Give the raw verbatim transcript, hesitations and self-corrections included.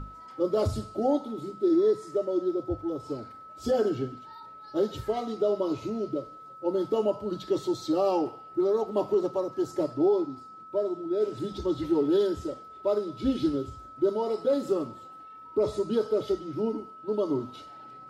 andasse contra os interesses da maioria da população. Sério, gente. A gente fala em dar uma ajuda, aumentar uma política social, melhorar alguma coisa para pescadores, para mulheres vítimas de violência, para indígenas, demora dez anos para subir a taxa de juros numa noite.